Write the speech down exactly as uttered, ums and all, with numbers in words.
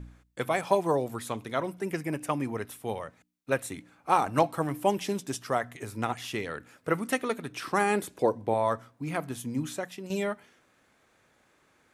If I hover over something, I don't think it's going to tell me what it's for. Let's see. Ah, no current functions. This track is not shared. But if we take a look at the transport bar, we have this new section here.